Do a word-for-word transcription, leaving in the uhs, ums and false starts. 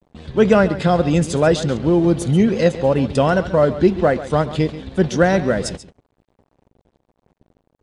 We're going to cover the installation of Wilwood's new F-Body Dynapro Big Brake front kit for drag racing.